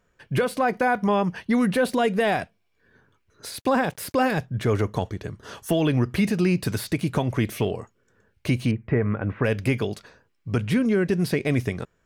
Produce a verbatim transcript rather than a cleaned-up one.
Just like that, Mom. You were just like that. Splat, splat, Jojo copied him, falling repeatedly to the sticky concrete floor. Kiki, Tim, and Fred giggled, but Junior didn't say anything